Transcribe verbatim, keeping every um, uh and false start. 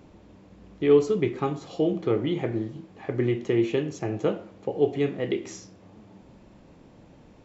it also becomes home to a rehabilitation centre for opium addicts